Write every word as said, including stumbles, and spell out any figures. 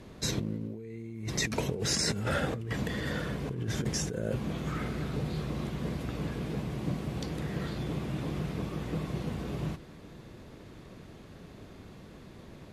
It's way too close, so let me, let me just fix that.